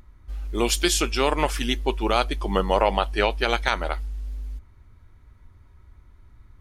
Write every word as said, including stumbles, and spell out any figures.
Lo stesso giorno Filippo Turati commemorò Matteotti alla Camera.